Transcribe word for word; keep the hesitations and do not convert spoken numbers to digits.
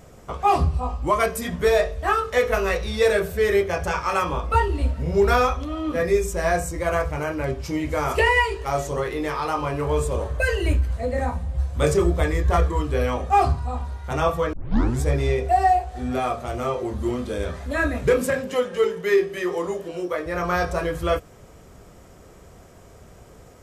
wakati bɛɛ e kan ka I yɛrɛ feere ka taa Ala ma munna yani saya sigara kana na cun I kan k'a sɔrɔ I ni Ala ma ɲɔgɔn sɔrɔ parce que kan'i ta don janya kana fɔ denmisɛnnin ye la kana o don janya denmisɛnnin joli joli bɛ bi olu kun b'u ka ɲɛnamaya tan ni fila